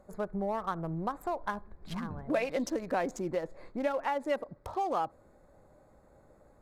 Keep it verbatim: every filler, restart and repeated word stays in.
with more on the Muscle Up Challenge. Wait until you guys see this. You know, as if pull-up